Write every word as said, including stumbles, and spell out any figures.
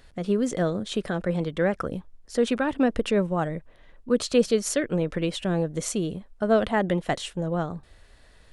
That he was ill, she comprehended directly, so she brought him a pitcher of water, which tasted certainly pretty strong of the sea, although it had been fetched from the well.